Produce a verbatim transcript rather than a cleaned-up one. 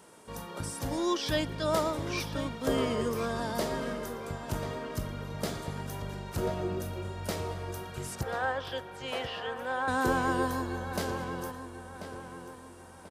Послушай то, что было, и скажет тишина.